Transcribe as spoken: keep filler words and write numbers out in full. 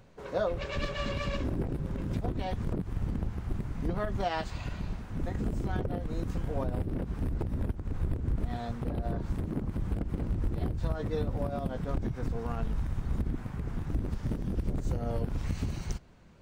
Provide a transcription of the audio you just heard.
Oh. Okay. You heard that. Fix the sign, I need some oil. And, uh, yeah, until I get it oiled, I don't think this will run. So,